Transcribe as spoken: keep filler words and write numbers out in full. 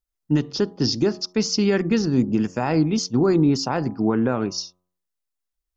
Nettat tezga tettqissi argaz deg lefɛayel-is d wayen yesɛa deg wallaɣ-is.